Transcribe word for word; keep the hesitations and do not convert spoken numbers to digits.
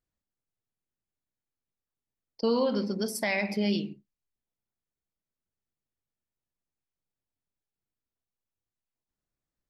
Tudo, tudo certo. E aí?